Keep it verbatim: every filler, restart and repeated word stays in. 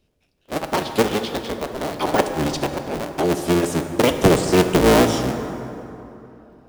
A parte política, a parte política, ao fim desse preconceituoso